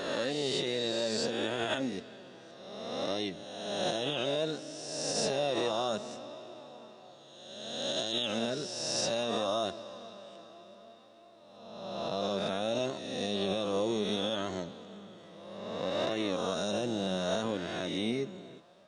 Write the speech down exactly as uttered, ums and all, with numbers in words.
نعمل سابغات نعمل سابغات الله تعالى يجبره معهم غير أنه الحديد